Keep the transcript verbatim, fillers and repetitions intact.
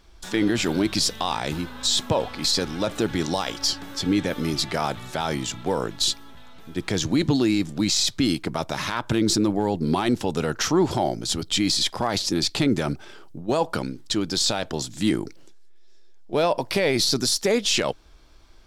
Fingers or wink his eye, he spoke. He said, "Let there be light." To me, that means God values words. Because we believe we speak about the happenings in the world, mindful that our true home is with Jesus Christ and his kingdom. Welcome to A Disciple's View. Well, okay, so the stage show.